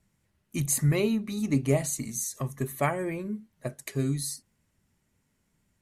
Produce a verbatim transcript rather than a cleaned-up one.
It may be the gases of the firing that cause